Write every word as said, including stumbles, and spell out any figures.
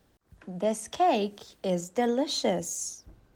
This cake is delicious.